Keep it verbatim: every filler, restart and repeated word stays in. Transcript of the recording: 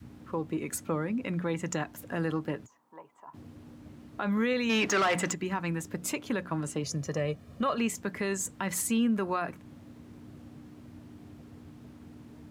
we'll be exploring in greater depth a little bit later. I'm really delighted to be having this particular conversation today, not least because I've seen the work